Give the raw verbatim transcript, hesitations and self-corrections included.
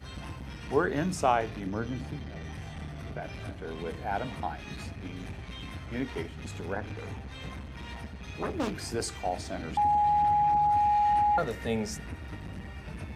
We're inside the Emergency Event Center with Adam Hines, the Communications Director. What makes this call center? One of the things